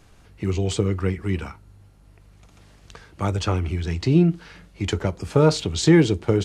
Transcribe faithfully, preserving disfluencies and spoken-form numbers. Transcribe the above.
He was also a great reader. By the time he was eighteen, he took up the first of a series of posts